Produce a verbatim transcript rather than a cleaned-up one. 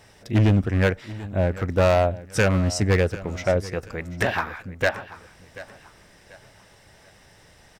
Или, например, когда цены на сигареты повышаются, я такой, да, да.